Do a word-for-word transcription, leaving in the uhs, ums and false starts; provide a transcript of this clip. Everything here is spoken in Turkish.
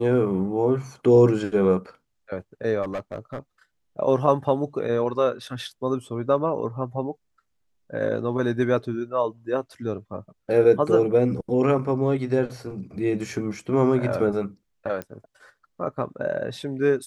Ya, Wolf doğru cevap. Evet, eyvallah kankam. Ya Orhan Pamuk e, orada şaşırtmalı bir soruydu ama Orhan Pamuk e, Nobel Edebiyat Ödülünü aldı diye hatırlıyorum kankam. Evet Hazır. doğru. Ben Orhan Pamuk'a gidersin diye düşünmüştüm ama Evet. gitmedin. Evet, evet. Kankam e, şimdi